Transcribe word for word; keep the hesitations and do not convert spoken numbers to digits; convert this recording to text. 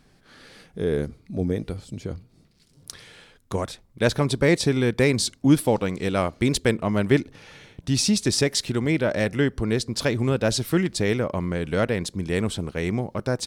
øh, momenter, synes jeg. Godt. Lad os komme tilbage til dagens udfordring, eller benspænd, om man vil. De sidste seks kilometer er et løb på næsten tre hundrede. Der er selvfølgelig tale om lørdagens Milano Sanremo, og der